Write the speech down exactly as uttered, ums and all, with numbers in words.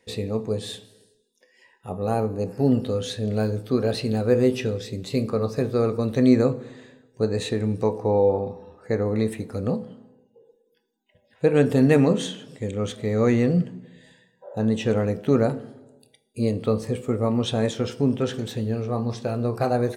Si no, pues hablar de puntos en la lectura sin haber hecho, sin, sin conocer todo el contenido, puede ser un poco jeroglífico, ¿no? Pero entendemos que los que oyen han hecho la lectura y entonces pues vamos a esos puntos que el Señor nos va mostrando cada vez